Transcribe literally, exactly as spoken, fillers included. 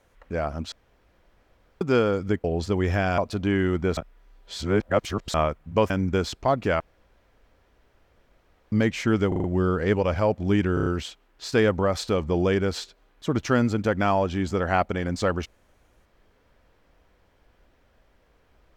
Yeah. I'm the the goals that we have to do this, uh, both in this podcast, make sure that we're able to help leaders stay abreast of the latest sort of trends and technologies that are happening in cybersecurity.